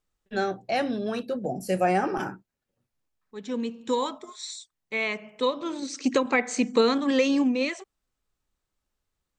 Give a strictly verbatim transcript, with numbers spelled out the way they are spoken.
Não, é muito bom, você vai amar. Ô, Dilma, todos, é, todos os que estão participando leem o mesmo.